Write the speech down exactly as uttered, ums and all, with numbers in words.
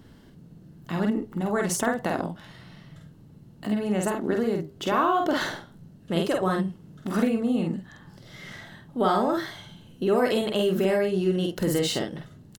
I wouldn't know where to start, though. And I mean, is that really a job? Make it one. What do you mean? Well, you're in a very unique position.